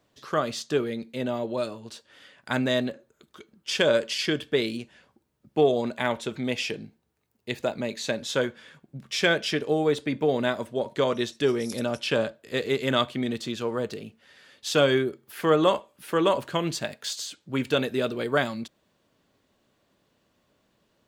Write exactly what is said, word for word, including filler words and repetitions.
Christ doing in our world? And then church should be born out of mission, if that makes sense. So church should always be born out of what God is doing in our church, in our communities already. So for a lot, for a lot of contexts, we've done it the other way round.